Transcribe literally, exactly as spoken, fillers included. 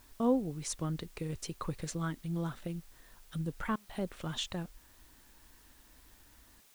"Oh," responded Gertie, quick as lightning, laughing, and the proud head flashed out.